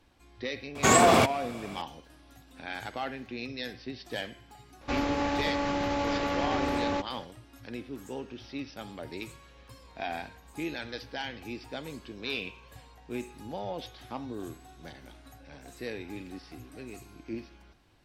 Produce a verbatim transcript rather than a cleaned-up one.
taking a straw in the mouth. Uh, according to Indian system, if you take a straw in your mouth and if you go to see somebody, uh, he'll understand he's coming to me with most humble manner. Uh, so he'll receive. He's